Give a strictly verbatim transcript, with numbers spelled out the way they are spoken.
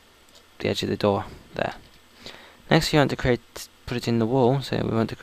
the edge of the door there. Next you want to create, put it in the wall, so we want to